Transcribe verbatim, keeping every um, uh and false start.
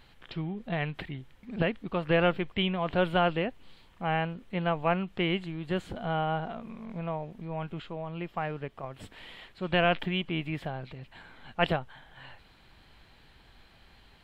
two and three, right? Because there are fifteen authors are there, and in a one page you just uh, you know you want to show only five records, so there are three pages are there. Acha,